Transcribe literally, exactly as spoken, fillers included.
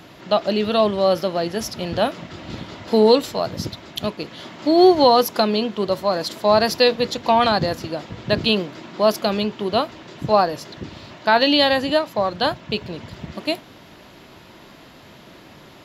The Oliver owl was the wisest in the whole forest. Okay, who was coming to the forest? Forest ਦੇ ਵਿੱਚ कौन आ रहा सीगा? The king was coming to the forest. काहदे लिए आ रहा सीगा? For the picnic. Okay.